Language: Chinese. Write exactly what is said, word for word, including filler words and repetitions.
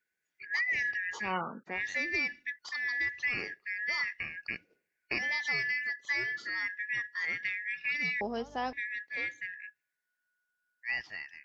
好的。我会塞。